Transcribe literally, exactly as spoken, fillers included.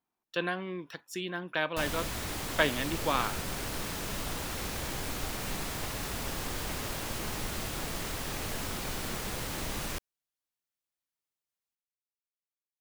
จะนั่งแท็กซี่นั่ง Grab อะไรก็ไปอย่างนั้นดีกว่า